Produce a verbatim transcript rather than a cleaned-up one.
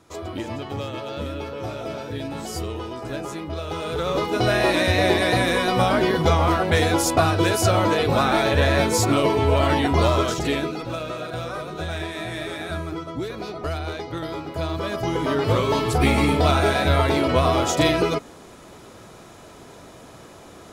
In the blood, in the soul cleansing blood of the Lamb, are your garments spotless, are they white as snow? Are you washed in the blood of the Lamb? When the bridegroom cometh, will your robes be white? Are you washed in the